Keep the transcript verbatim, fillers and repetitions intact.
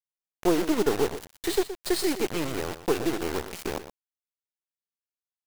回路的问题，这是这是一个语言回路的问题哦。